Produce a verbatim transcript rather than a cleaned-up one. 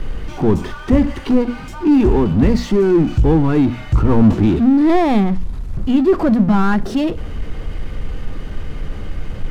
kod tetke i odnesi joj ovaj krompir. Ne, idi kod bake